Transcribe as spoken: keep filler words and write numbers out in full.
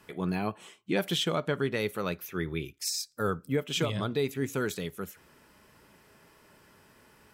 Well, now you have to show up every day for like three weeks, or you have to show yeah. up Monday through Thursday for th-